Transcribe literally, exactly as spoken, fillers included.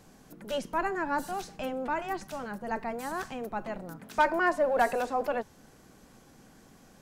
Disparan a gatos en varias zonas de la Cañada en Paterna. Pacma asegura que los autores